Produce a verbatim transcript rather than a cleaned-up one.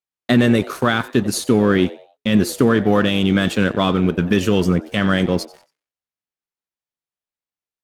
and then they crafted the story and the storyboarding, and you mentioned it, Robin, with the visuals and the camera angles.